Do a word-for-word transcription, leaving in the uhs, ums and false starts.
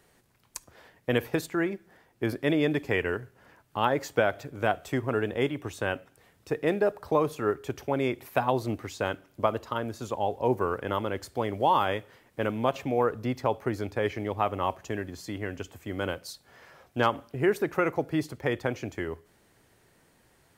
And if history is any indicator, I expect that two hundred eighty percent to end up closer to twenty-eight thousand percent by the time this is all over, and I'm going to explain why in a much more detailed presentation you'll have an opportunity to see here in just a few minutes. Now, here's the critical piece to pay attention to.